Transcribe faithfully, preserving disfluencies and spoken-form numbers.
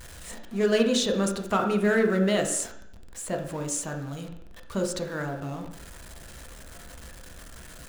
"Your ladyship must have thought me very remiss," said a voice suddenly, close to her elbow.